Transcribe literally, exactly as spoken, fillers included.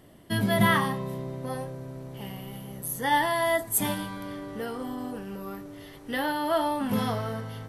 But I won't hesitate no more, no more.